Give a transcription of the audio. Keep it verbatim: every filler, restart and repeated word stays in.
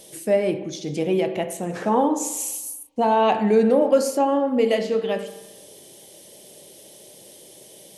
fait, écoute, je te dirais il y a quatre cinq ans. Ça, le nom ressemble, mais la géographie